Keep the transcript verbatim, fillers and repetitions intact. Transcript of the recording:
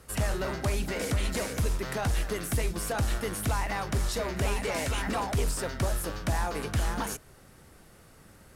Hella wave it, yo, flip the cup, then say what's up, then slide out with your lady. No ifs or buts about it. My